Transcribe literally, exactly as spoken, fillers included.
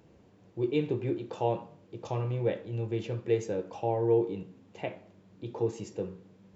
we aim to build economy where innovation plays a core role in tech ecosystem